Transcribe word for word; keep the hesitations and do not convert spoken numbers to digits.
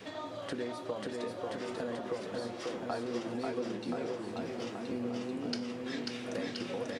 Today's promise, today's promise, today's promise. I will enable you. Thank you for that.